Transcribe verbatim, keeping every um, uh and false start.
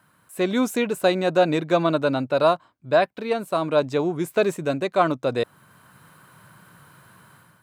Seleucid ಸೈನ್ಯದ ನಿರ್ಗಮನದ ನಂತರ ಬ್ಯಾಕ್ಟ್ರಿಯನ್ ಸಾಮ್ರಾಜ್ಯವು ವಿಸ್ತರಿಸಿದಂತೆ ಕಾಣುತ್ತದೆ.